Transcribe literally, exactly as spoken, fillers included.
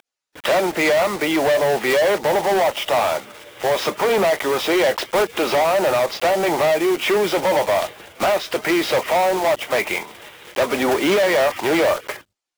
ten p m B U N O V A Bulova watch time. For supreme accuracy, expert design, and outstanding value, choose a Bulova, masterpiece of fine watchmaking. W E A F, New York.